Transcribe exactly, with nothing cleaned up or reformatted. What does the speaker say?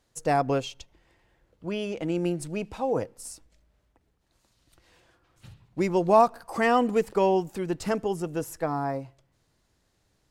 established. We, and he means we poets. We will walk crowned with gold through the temples of the sky.